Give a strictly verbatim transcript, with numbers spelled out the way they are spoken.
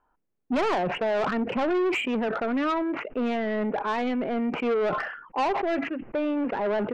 Yeah, so I'm Kelly, she, her pronouns, and I am into all sorts of things. I love to